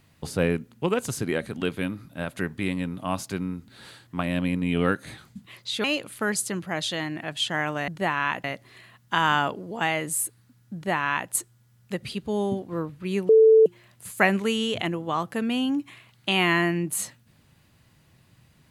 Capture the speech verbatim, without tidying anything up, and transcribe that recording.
will say, well, that's a city I could live in after being in Austin, Miami, and New York. Sure. My first impression of Charlotte that uh, was that the people were really friendly and welcoming, and